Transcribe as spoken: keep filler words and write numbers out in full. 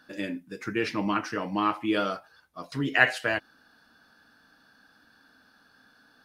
and the traditional Montreal Mafia, uh, three X Factor.